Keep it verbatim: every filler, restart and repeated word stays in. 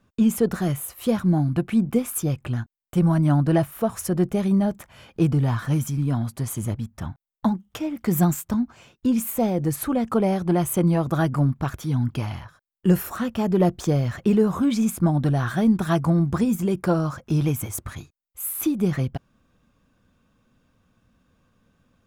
Il se dresse fièrement depuis des siècles, témoignant de la force de Terinote et de la résilience de ses habitants. En quelques instants, il cède sous la colère de la seigneur dragon partie en guerre. Le fracas de la pierre et le rugissement de la reine dragon brisent les corps et les esprits. Sidérés par